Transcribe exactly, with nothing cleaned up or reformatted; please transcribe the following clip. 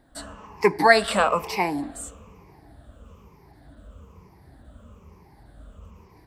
the breaker of chains.